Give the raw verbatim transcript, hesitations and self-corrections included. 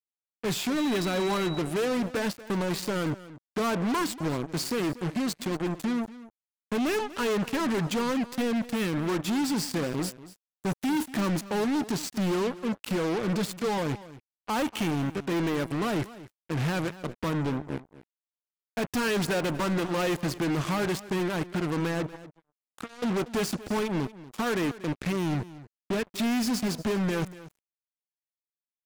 As surely as I wanted the very best for my son, God must want the same for his children too. And then I encountered John ten ten, where Jesus says, "The thief comes only to steal and kill and destroy. I came that they may have life and have it abundantly." At times that abundant life has been the hardest thing I could have imagined, crowned with disappointment, heartache, and pain. Yet Jesus has been there